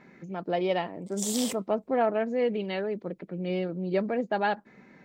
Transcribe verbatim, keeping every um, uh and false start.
misma playera. Entonces mis papás, por ahorrarse dinero y porque pues mi, mi jumper estaba